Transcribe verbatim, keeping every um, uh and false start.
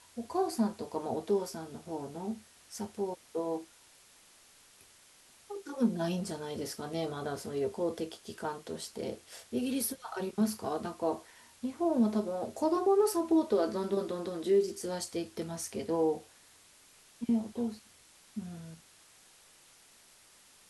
お母さんとか、まあ、お父さんの方のサポート、多分ないんじゃないですかね。まだそういう公的機関として。イギリスはありますか？なんか、日本は多分子供のサポートはどんどんどんどん充実はしていってますけど、ね、お父さん、うん、